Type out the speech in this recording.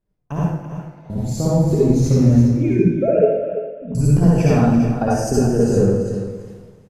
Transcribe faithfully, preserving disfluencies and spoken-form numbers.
On some instruments, the patch are still preserved.